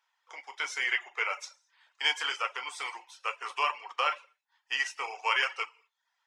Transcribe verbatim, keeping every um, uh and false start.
când puteți să-i recuperați. Bineînțeles, dacă nu sunt rupți, dacă sunt doar murdari, există o variantă